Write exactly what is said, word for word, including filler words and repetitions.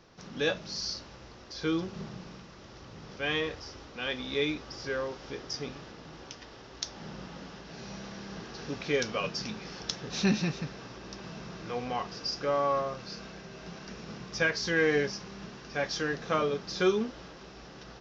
Lips two, Vance ninety-eight zero fifteen. Who cares about teeth? No marks and scars. Texture is texture and color two.